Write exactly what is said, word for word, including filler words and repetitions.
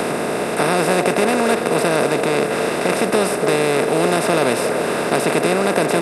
Ajá, o sea, de que tienen una, o sea, de que éxitos de una sola vez. Así que tienen una canción